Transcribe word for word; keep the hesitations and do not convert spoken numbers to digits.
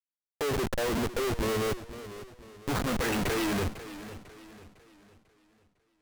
me parece increíble.